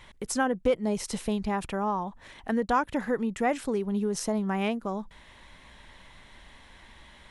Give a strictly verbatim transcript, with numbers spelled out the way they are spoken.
It's not a bit nice to faint after all, and the doctor hurt me dreadfully when he was setting my ankle.